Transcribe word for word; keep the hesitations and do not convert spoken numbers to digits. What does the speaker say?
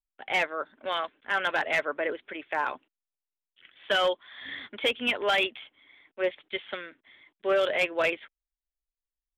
ever. Well, I don't know about ever, but it was pretty foul. So I'm taking it light with just some boiled egg whites